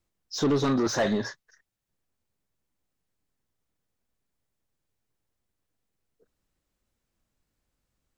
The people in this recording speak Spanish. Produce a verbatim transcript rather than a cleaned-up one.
Solo son dos años.